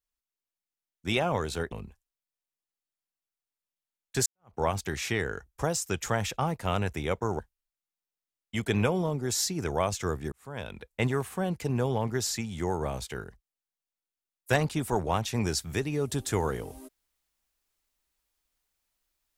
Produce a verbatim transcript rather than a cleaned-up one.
The hours are known. To stop roster share, press the trash icon at the upper right. You can no longer see the roster of your friend, and your friend can no longer see your roster. Thank you for watching this video tutorial.